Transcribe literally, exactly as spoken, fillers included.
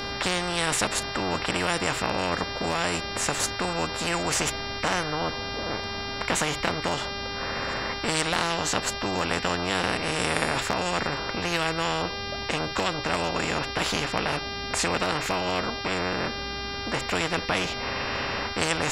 ¿Quién ya se abstuvo? ¿Quién iba a favor? Kuwait se abstuvo. Kirguistán, ¿no? Kazajistán dos. Eh, Laos se abstuvo. Letonia eh, a favor. Líbano en contra, obvio. Está Hezbollah. Si votan a favor, eh, destruyen el país. El